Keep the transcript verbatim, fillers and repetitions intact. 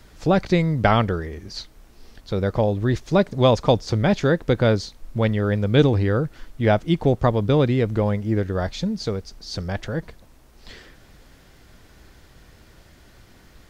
reflecting boundaries. So they're called reflect, well, it's called symmetric because when you're in the middle here, you have equal probability of going either direction, so it's symmetric.